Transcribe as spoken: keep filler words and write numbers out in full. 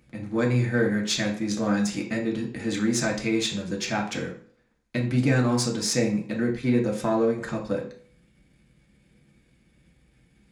And when he heard her chant these lines, he ended his recitation of the chapter, and began also to sing, and repeated the following couplet.